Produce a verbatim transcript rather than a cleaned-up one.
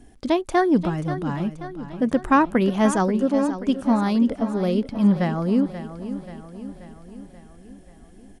Did I tell you, by the by, that the property has a little declined of late in value?